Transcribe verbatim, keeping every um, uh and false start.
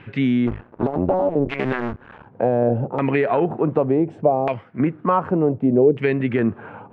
die Länder, in denen äh, Amri auch unterwegs war, mitmachen und die notwendigen